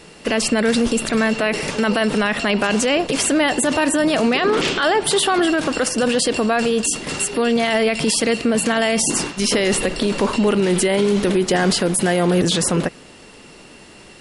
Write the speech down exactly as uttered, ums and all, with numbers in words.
Grać na różnych instrumentach, na bębnach najbardziej i w sumie za bardzo nie umiem, ale przyszłam, żeby po prostu dobrze się pobawić, wspólnie jakiś rytm znaleźć. Dzisiaj jest taki pochmurny dzień, dowiedziałam się od znajomej, że są takie